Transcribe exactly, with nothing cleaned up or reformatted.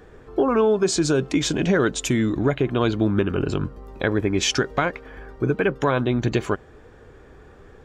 All in all, this is a decent adherence to recognisable minimalism. Everything is stripped back, with a bit of branding to differentiate.